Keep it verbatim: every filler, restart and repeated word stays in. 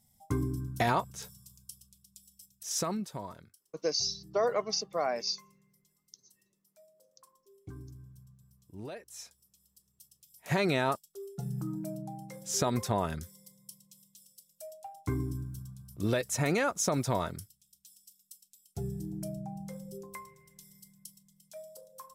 Out. Sometime. With the start of a surprise. Let's hang out sometime. Let's hang out sometime.